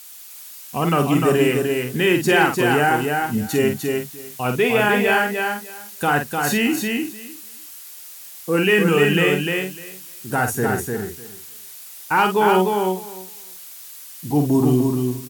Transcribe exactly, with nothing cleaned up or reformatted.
ọ nọgidere na-eche akụ ya nche. Ọ dịghị anya ka chi ole na ole gasịrị, agụụ gụgburu